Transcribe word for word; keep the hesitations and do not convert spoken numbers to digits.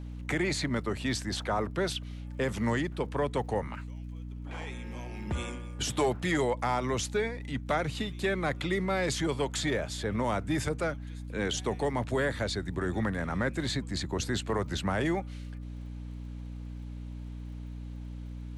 κρίση συμμετοχή στις κάλπες ευνοεί το πρώτο κόμμα, στο οποίο άλλωστε υπάρχει και ένα κλίμα αισιοδοξίας, ενώ αντίθετα στο κόμμα που έχασε την προηγούμενη αναμέτρηση της εικοστής πρώτης Μαΐου